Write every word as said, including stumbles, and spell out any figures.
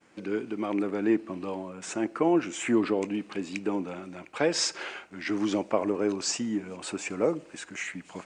De, de Marne-la-Vallée pendant cinq ans. Je suis aujourd'hui président d'un, d'un presse. Je vous en parlerai aussi en sociologue, puisque je suis professeur.